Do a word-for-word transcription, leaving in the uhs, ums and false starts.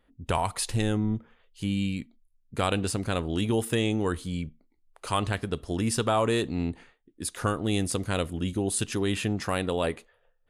doxed him. He got into some kind of legal thing where he contacted the police about it and is currently in some kind of legal situation trying to like